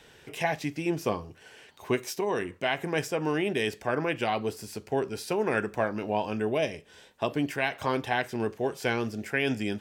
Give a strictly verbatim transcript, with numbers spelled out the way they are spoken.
Catchy theme song. Quick story. Back in my submarine days, part of my job was to support the sonar department while underway, helping track contacts and report sounds and transients